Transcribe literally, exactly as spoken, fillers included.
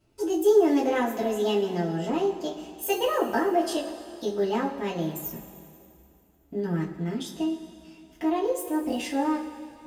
Этот день он играл с друзьями на лужайке, собирал бабочек и гулял по лесу. Но однажды в королевство пришла